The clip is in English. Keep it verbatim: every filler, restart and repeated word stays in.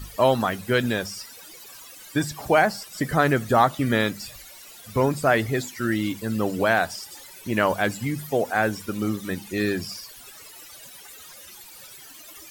Oh my goodness. This quest to kind of document bonsai history in the West, you know, as youthful as the movement is,